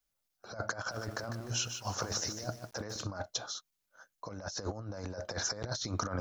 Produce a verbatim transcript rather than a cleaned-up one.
La caja de cambios ofrecía tres marchas, con la segunda y la tercera sincronizadas.